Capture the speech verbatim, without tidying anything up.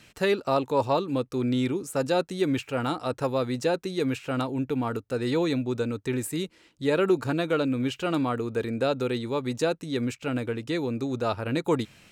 Ethyl alcohol ಮತ್ತು ನೀರು ಸಜಾತೀಯ ಮಿಶ್ರಣ ಅಥವಾ ವಿಜಾತೀಯ ಮಿಶ್ರಣ ಉಂಟುಮಾಡುತ್ತದೆಯೋ ಎಂಬುದನ್ನು ತಿಳಿಸಿ ಎರಡು ಘನಗಳನ್ನು ಮಿಶ್ರಣ ಮಾಡುವುದರಿಂದ ದೊರೆಯುವ ವಿಜಾತೀಯ ಮಿಶ್ರಣಗಳಿಗೆ ಒಂದು ಉದಾಹರಣೆ ಕೊಡಿ.